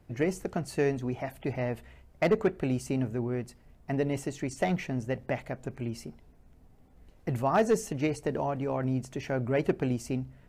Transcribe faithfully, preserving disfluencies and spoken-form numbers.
address the concerns, we have to have adequate policing of the words and the necessary sanctions that back up the policing. Advisors suggest that R D R needs to show greater policing